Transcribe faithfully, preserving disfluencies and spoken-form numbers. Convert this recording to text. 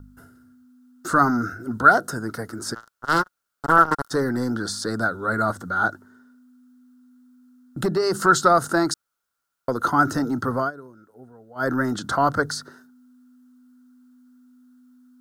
from Brett. I think I can say, say your name, just say that right off the bat. Good day. First off, thanks for all the content you provide over a wide range of topics.